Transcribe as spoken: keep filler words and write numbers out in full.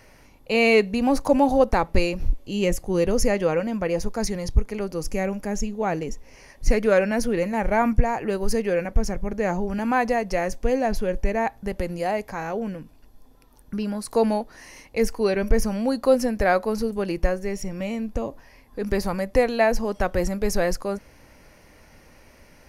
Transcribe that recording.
Eh, vimos cómo J P y Escudero se ayudaron en varias ocasiones porque los dos quedaron casi iguales. Se ayudaron a subir en la rampa, luego se ayudaron a pasar por debajo de una malla, ya después la suerte era dependía de cada uno. Vimos cómo Escudero empezó muy concentrado con sus bolitas de cemento, empezó a meterlas, J P se empezó a desconcentrar.